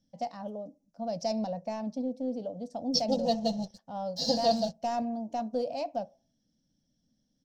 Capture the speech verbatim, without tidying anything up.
Chắc à lộn, không phải chanh mà là cam chứ chứ chứ gì lộn chứ sống chanh được. Ờ, cam cam cam tươi ép và